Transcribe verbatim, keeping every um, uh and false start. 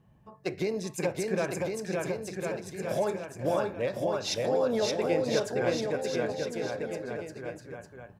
で現実が作られて作られて作られて思考によって現実が作られて作られて作られて作られて作られて